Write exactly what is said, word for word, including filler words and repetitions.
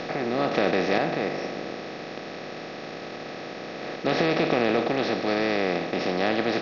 No, hasta desde antes. No se ve que con el óculo se puede diseñar. Yo pensé